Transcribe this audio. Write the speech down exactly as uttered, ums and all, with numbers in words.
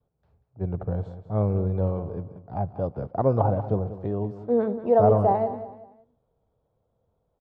been depressed. I don't really know if I felt that. I don't know how that feeling feels. Mm-hmm. You don't so get sad?